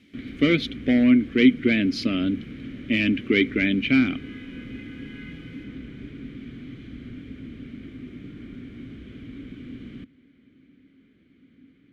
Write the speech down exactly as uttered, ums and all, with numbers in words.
Firstborn great-grandson and great-grandchild.